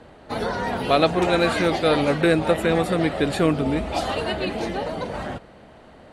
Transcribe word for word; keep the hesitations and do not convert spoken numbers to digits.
బాలాపూర్ గణేష్ యొక్క లడ్డు ఎంత ఫేమస్ మీకు తెలిసే ఉంటుంది.